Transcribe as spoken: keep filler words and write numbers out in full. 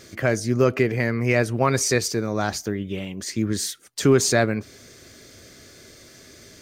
because you look at him, he has one assist in the last three games. He was two of seven